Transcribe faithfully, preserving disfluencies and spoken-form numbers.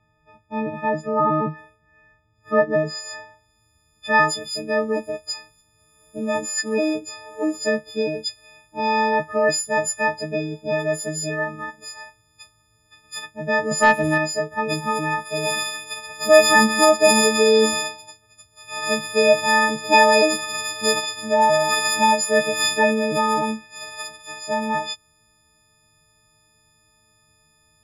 and it has long, fruitless, trousers to go with it, and then sweet, and so cute, and of course that's got to be Alyssa Zero Months. I bet with all the nicer coming home outfit, which I'm hoping to be a fit on Kelly, with the nice look extremely long, so much.